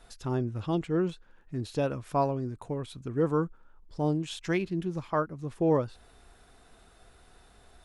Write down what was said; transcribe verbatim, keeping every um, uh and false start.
This time the hunters, instead of following the course of the river, plunged straight into the heart of the forest.